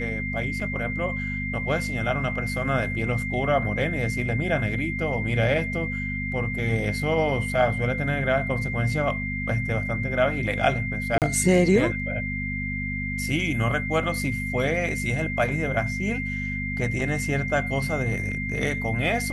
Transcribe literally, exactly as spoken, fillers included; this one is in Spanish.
eh, países, por ejemplo, no puedes señalar a una persona de piel oscura, morena, y decirle, mira, negrito, o mira esto, porque eso, o sea, suele tener graves consecuencias, este, bastante graves y legales, pues, o sea, ¿En serio? el- sí, no recuerdo si fue, si es el país de Brasil que tiene cierta cosa de, de- de- con eso.